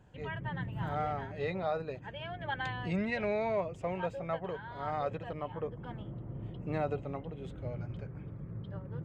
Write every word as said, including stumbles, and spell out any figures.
ఏం కాదులే, engine sound వస్తున్నప్పుడు అదురుతున్నప్పుడు ఇంజిన్ అదురుతున్నప్పుడు చూసుకోవాలి అంతే.